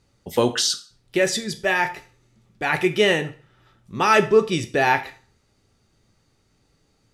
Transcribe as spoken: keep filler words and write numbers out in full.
Well, folks, guess who's back? Back again. MyBookie's back.